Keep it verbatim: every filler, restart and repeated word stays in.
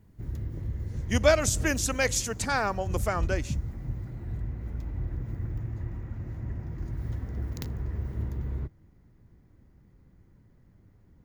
You better spend some extra time on the foundation.